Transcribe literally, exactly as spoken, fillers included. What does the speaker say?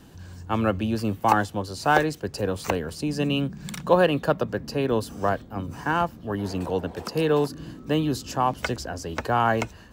I'm going to be using Fire and Smoke Society's Potato Slayer seasoning. Go ahead and cut the potatoes right in half. We're using golden potatoes. Then use chopsticks as a guide.